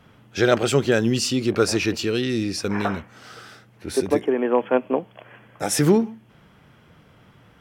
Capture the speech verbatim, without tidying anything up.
J'ai l'impression qu'il y a un huissier qui est passé chez Thierry et ça me mine. C'est moi qui avais mes enceintes, non ? Ah, c'est vous ?